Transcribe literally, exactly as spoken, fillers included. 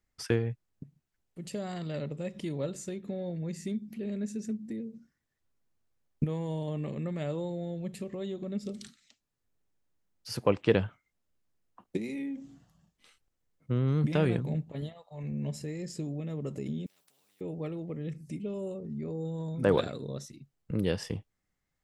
Sí. Pucha, la verdad es que igual soy como muy simple en ese sentido. No, no, no me hago mucho rollo con eso. Entonces cualquiera. Sí, Mm, está bien bien. acompañado con, no sé, su buena proteína o algo por el estilo, yo Da la igual. hago así. Ya sí.